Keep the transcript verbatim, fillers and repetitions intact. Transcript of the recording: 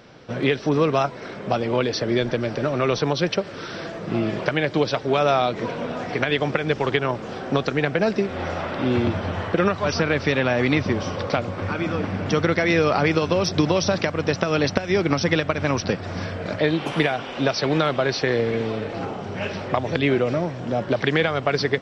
Y el fútbol va, va de goles, evidentemente, ¿no? No los hemos hecho. Y también estuvo esa jugada que, que nadie comprende por qué no, no termina en penalti. Y, pero no es... ¿A cuál se refiere, la de Vinicius? Claro. Ha habido, yo creo que ha habido, ha habido dos dudosas que ha protestado el estadio, que no sé qué le parecen a usted. El, mira, la segunda me parece, vamos, de libro, ¿no? La, la primera me parece que